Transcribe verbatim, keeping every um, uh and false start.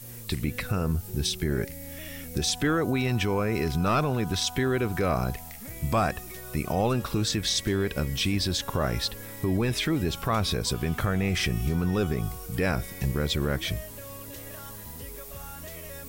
to become the Spirit. The Spirit we enjoy is not only the Spirit of God, but the all-inclusive Spirit of Jesus Christ, who went through this process of incarnation, human living, death, and resurrection.